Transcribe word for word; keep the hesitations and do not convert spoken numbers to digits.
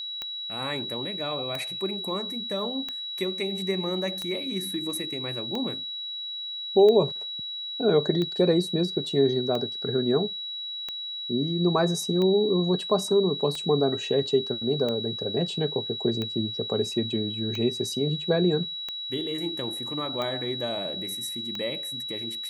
Ah, então legal. Eu acho que por enquanto, então, o que eu tenho de demanda aqui é isso. E você tem mais alguma? Boa. Ah, eu acredito que era isso mesmo que eu tinha agendado aqui para reunião. E no mais, assim, eu, eu vou te passando. Eu posso te mandar no chat aí também da, da intranet, né? Qualquer coisinha que, que aparecer de, de urgência, assim, a gente vai alinhando. Beleza, então. Fico no aguardo aí da, desses feedbacks que a gente